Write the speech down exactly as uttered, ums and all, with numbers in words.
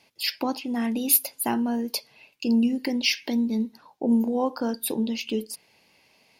Sportjournalist sammelt genügend Spenden, um Walker zu unterstützen.